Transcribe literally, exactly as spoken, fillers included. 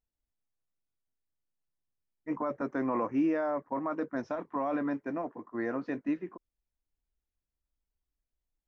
En cuanto a tecnología, formas de pensar, probablemente no, porque hubieron científicos